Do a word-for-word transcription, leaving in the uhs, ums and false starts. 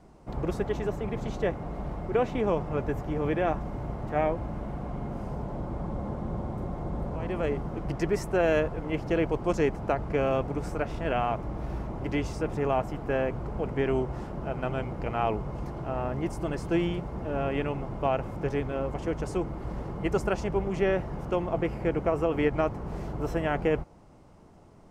Budu se těšit zase někdy příště u dalšího leteckého videa. Čau. By the way, kdybyste mě chtěli podpořit, tak budu strašně rád, když se přihlásíte k odběru na mém kanálu. Nic to nestojí, jenom pár vteřin vašeho času. Mě to strašně pomůže v tom, abych dokázal vyjednat zase nějaké